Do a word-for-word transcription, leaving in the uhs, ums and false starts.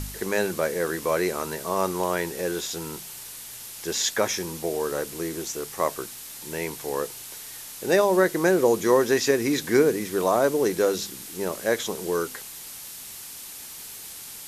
recommended by everybody on the online Edison discussion board, I believe is the proper name for it. And they all recommended old George. They said he's good, he's reliable, he does, you know, excellent work.